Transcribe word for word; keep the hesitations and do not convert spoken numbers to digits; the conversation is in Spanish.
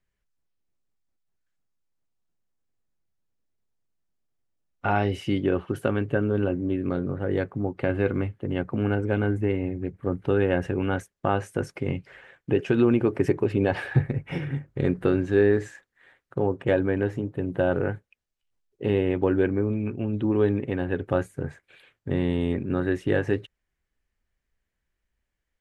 Ay, sí, yo justamente ando en las mismas, no sabía cómo qué hacerme, tenía como unas ganas de, de pronto de hacer unas pastas que, de hecho, es lo único que sé cocinar. Entonces, como que al menos intentar eh, volverme un, un duro en, en hacer pastas. Eh, no sé si has hecho.